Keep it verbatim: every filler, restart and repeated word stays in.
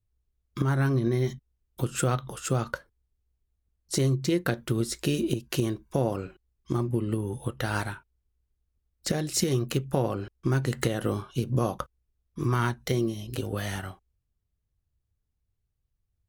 ma rangine ocwak ocwak. Ceng tye ka tuc ki i kin pol ma bulu otara. Cal ceng ki pol ma kiketo i bok ma tenge giwero.